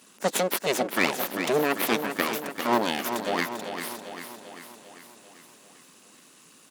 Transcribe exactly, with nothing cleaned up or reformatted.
Listeners is advised, do not sacrifice the colonies to the activists.